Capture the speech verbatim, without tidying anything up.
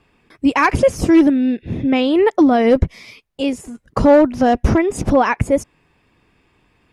The axis through the main lobe is called the principal axis.